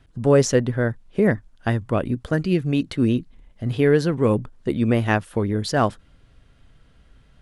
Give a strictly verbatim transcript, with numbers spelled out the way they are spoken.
The boy said to her, "Here, I have brought you plenty of meat to eat, and here is a robe that you may have for yourself."